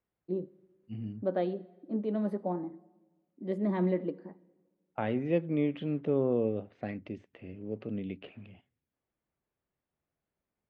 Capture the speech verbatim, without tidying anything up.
बताइए इन तीनों में से कौन है जिसने हैमलेट लिखा है? आइजैक न्यूटन तो साइंटिस्ट थे, वो तो नहीं लिखेंगे।